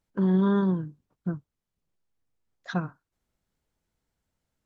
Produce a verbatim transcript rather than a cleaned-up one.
อ่าค่ะค่ะ